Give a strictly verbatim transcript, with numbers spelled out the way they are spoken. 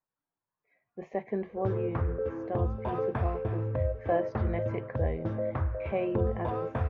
The second volume stars Peter Parker's first genetic clone, Kaine Adams.